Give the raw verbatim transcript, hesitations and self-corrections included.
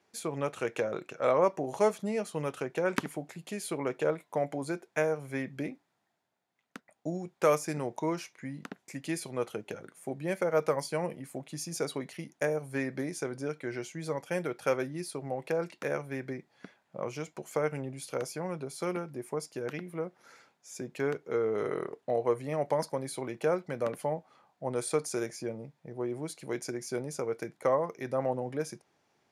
sur notre calque. Alors là, pour revenir sur notre calque, il faut cliquer sur le calque Composite R V B ou tasser nos couches, puis cliquer sur notre calque. Il faut bien faire attention, il faut qu'ici, ça soit écrit R V B, ça veut dire que je suis en train de travailler sur mon calque R V B. Alors, juste pour faire une illustration là, de ça, là, des fois, ce qui arrive, c'est que euh, on revient, on pense qu'on est sur les calques, mais dans le fond, on a ça de sélectionné. Et voyez-vous, ce qui va être sélectionné, ça va être corps, et dans mon onglet, c'est